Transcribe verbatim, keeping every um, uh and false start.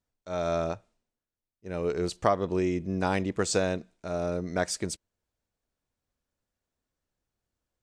Uh, you know, it was probably ninety percent uh, Mexicans.